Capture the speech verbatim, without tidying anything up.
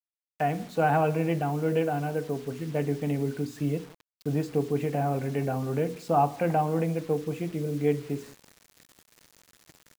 time. So I have already downloaded another topo sheet that you can able to see it. So this topo sheet I have already downloaded. So after downloading the topo sheet, you will get this